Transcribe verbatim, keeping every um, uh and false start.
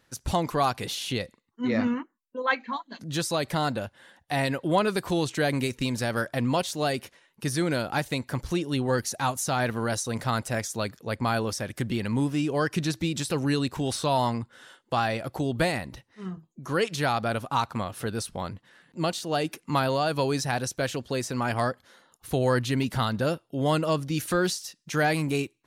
It's punk rock as shit. Yeah. Mm-hmm. Like Conda. Just like Conda. And one of the coolest Dragon Gate themes ever. And much like Kizuna, I think completely works outside of a wrestling context. Like like Milo said, it could be in a movie or it could just be just a really cool song by a cool band. Mm. Great job out of Akma for this one. Much like Milo, I've always had a special place in my heart for Jimmy Conda, one of the first Dragon Gate